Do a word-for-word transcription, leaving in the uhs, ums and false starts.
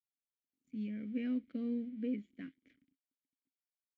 There we'll go with that.